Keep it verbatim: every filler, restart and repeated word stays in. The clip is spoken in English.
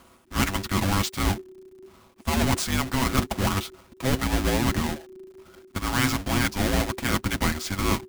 Ridgewood's got orders too. A fellow with C M Good headquarters told me a little while ago. And the reason Blaine's all over camp, anybody can see that.